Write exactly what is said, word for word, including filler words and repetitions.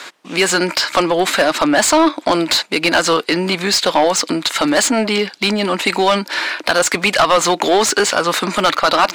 Wir sind von Beruf her Vermesser und wir gehen also in die Wüste raus und vermessen die Linien und Figuren. Da das Gebiet aber so groß ist, also fünfhundert Quadratkilometer,